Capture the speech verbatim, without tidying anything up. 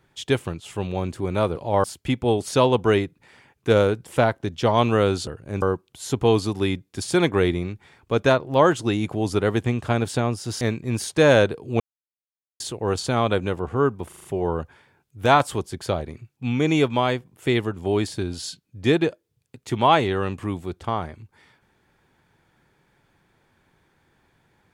difference from one to another. Or people celebrate the fact that genres are, and are supposedly disintegrating, but that largely equals that everything kind of sounds the same. And instead, when or a sound I've never heard before, that's what's exciting. Many of my favorite voices did, to my ear, improve with time.